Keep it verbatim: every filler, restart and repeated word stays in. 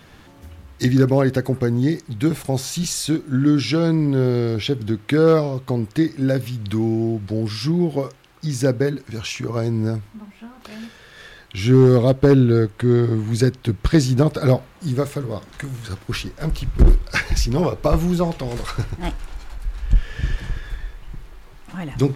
Évidemment, elle est accompagnée de Francis Lejeune, euh, chef de chœur, Canté Lavido. Bonjour Isabelle Verschuren. Bonjour. Je rappelle que vous êtes présidente. Alors, il va falloir que vous vous approchiez un petit peu, sinon on ne va pas vous entendre. Ouais. Voilà. Donc,